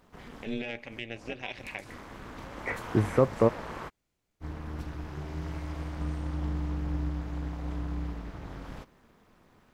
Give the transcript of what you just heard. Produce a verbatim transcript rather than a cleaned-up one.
اللي كان بينزلها اخر حاجه. بالظبط اه.